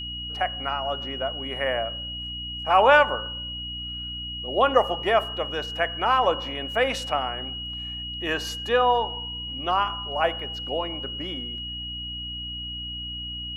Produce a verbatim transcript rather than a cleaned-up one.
technology that we have. However, the wonderful gift of this technology in FaceTime is still not like it's going to be